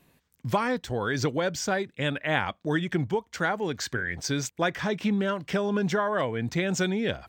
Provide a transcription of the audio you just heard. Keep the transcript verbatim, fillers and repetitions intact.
Viator is a website and app where you can book travel experiences like hiking Mount Kilimanjaro in Tanzania,